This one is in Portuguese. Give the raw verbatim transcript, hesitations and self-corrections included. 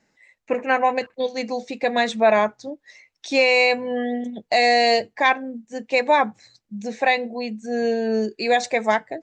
porque normalmente no Lidl fica mais barato, que é hum, a carne de kebab, de frango e de, eu acho que é vaca,